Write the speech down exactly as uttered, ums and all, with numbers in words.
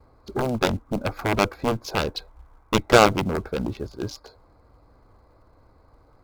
Das Umdenken erfordert viel Zeit, egal wie notwendig es ist.